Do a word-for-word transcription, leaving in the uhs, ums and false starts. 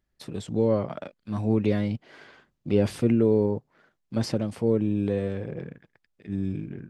في الأسبوع مهول يعني. بيقفل له مثلا فوق ال ال